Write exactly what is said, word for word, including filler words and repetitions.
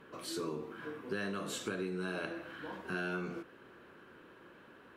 so they're not spreading their um,